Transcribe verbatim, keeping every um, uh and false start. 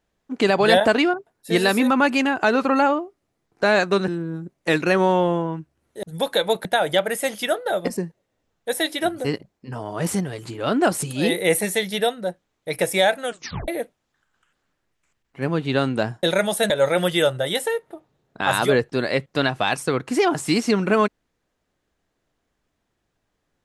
que la pola está ¿Ya? arriba, y Sí, en sí, la sí. misma máquina, al otro lado, está donde el, el remo. Busca, busca, está, ya aparece el Gironda, po. Ese. Es el Gironda. Ese- No, ese no es el Gironda, ¿o sí? Eh, Ese es el Gironda. El que hacía Arnold Schwarzenegger. Remo Gironda. El remo central, los remos Gironda. Y ese es, po. Ah, Así yo. pero esto, esto es una farsa. ¿Por qué se llama así? Si es un remo.